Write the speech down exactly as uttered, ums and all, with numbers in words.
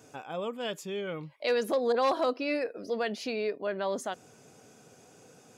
I love that too. It was a little hokey when she when Melisandre